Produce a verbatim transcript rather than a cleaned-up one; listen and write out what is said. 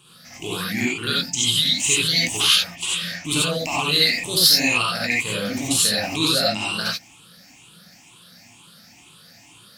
aura lieu le dix-huit février prochain. Nous allons parler concert avec euh, le concert d'Ozan.